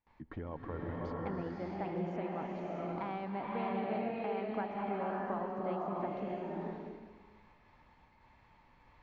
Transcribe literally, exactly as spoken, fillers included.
P R programs. Amazing, thank you so much. Um, really, really um, glad to have you all involved today, so thank you.